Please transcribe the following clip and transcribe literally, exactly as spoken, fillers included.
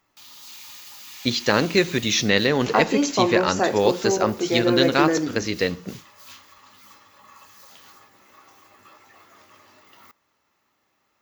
Ich danke für die schnelle und effektive Antwort des amtierenden Ratspräsidenten.